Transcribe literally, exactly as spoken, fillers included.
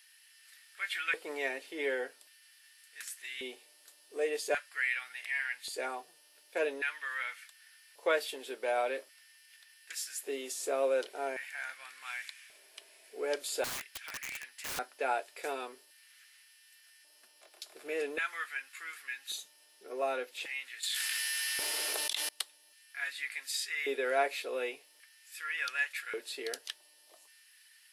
What you're looking at here is the latest upgrade on the Aran cell. I've had a number of questions about it. This is the cell that I have on my website, hydrogen tap dot com. I've made a number of improvements, a lot of changes. As you can see, there are actually three electrodes here.